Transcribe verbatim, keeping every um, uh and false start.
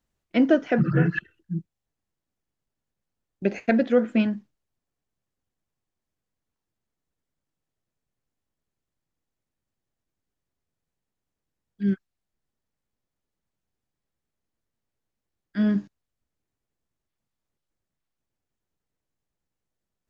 انت تحب تروح بتحب تروح فين؟ مم. مم.